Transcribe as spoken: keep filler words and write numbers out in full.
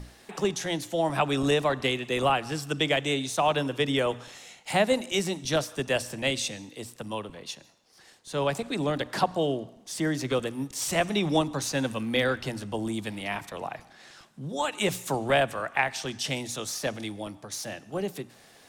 transform how we live our day-to-day lives. This is the big idea. You saw it in the video. Heaven isn't just the destination, it's the motivation. So I think we learned a couple series ago that seventy-one percent of Americans believe in the afterlife. What if forever actually changed those seventy-one percent? What if it